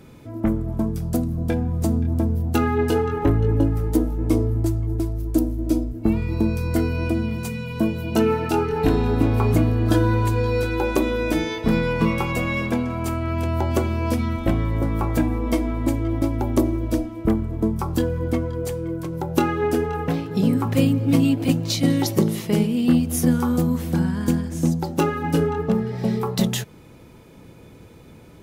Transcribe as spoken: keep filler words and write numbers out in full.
Paint me pictures that fade so